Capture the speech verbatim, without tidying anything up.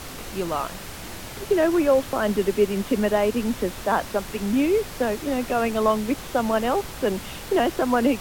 you lie? You know, we all find it a bit intimidating to start something new. So, you know, going along with someone else and, you know, someone who